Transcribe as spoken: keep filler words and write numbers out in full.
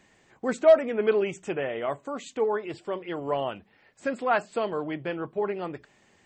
We're starting in the Middle East today. Our first story is from Iran. Since last summer, we've been reporting on the